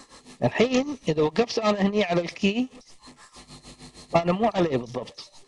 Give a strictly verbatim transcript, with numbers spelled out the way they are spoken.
الحين اذا وقفت انا هني على الكي انا مو عليه بالضبط،